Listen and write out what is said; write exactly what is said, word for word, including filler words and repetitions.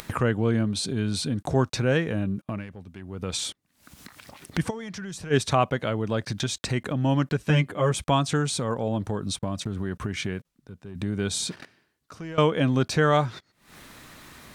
Craig Williams is in court today and unable to be with us. Before we introduce today's topic, I would like to just take a moment to thank our sponsors, our all-important sponsors. We appreciate that they do this. Clio and Litera.